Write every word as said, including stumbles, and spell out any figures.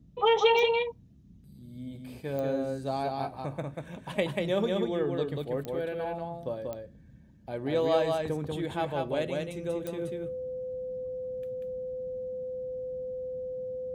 Because I I, I, I know you were looking forward to it and all, but I realized, don't, don't you have a wedding to go to?